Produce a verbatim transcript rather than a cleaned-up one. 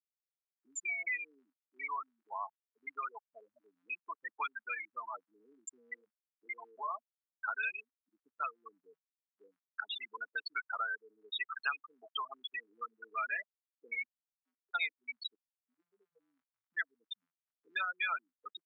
이승민 의원과 리더 역할을 하고 있는 또 대권 주자를 이정하는 이승민 의원과 다른 기타 의원들, 다시 이번에 패스를 달아야 되는 것이 가장 큰 목적 함수인 의원들 간의 상의 분위기, 이분들은 왜냐하면 어쨌든